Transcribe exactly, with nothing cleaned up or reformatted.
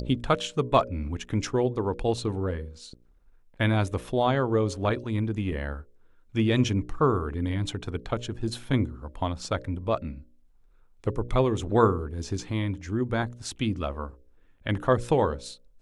He touched the button which controlled the repulsive rays, and as the flyer rose lightly into the air, the engine purred in answer to the touch of his finger upon a second button. The propellers whirred as his hand drew back the speed lever, and Carthoris,